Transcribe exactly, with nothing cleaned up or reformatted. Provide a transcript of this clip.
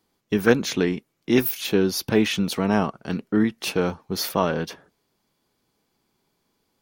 Eventually, Ivcher's patience ran out and Uyghur was fired.